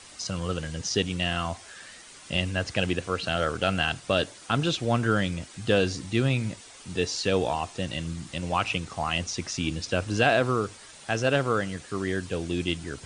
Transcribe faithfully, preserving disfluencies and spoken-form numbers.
So I'm living in a city now, and that's going to be the first time I've ever done that. But I'm just wondering, does doing this so often and, and watching clients succeed and stuff, does that ever, has that ever in your career diluted your